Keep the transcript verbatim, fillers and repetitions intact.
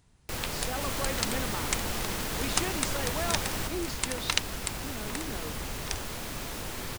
Celebrate or minimize it. We shouldn't say, well, he's just, you know, you know.